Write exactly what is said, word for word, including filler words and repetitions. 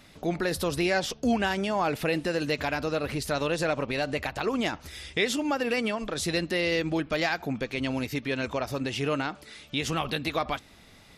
Cumple estos días un año al frente del Decanato de Registradores de la Propiedad de Cataluña. Es un madrileño residente en Vulpellac, un pequeño municipio en el corazón de Girona, y es un auténtico apasionado